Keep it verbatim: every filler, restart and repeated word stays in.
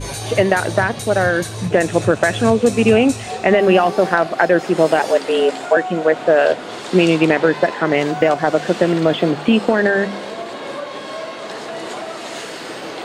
And that that's what our dental professionals would be doing. And then we also have other people that would be working with the community members that come in. They'll have a cook and mush and tea corner.